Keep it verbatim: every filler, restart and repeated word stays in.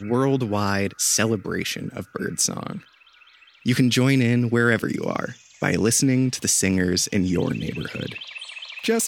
worldwide celebration of birdsong. You can join in wherever you are by listening to the singers in your neighborhood. Just